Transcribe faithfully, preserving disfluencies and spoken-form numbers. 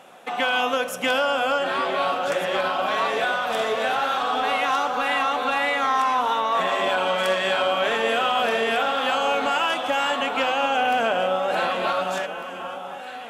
The girl looks good. Hey, yo, hey, yo, hey, yo, hey, yo. Play on, play on, play on. Hey, yo, hey, yo, hey, yo, hey, yo. You're my kind of girl. Hey, yo, hey,